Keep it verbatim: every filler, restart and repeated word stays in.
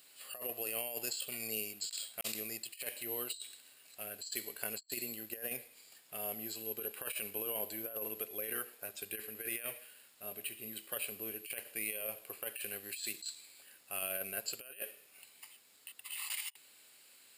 probably all this one needs. Um, you'll need to check yours uh, to see what kind of seating you're getting. Um, use a little bit of Prussian blue. I'll do that a little bit later. That's a different video. Uh, but you can use Prussian blue to check the uh, perfection of your seats. Uh, and that's about it.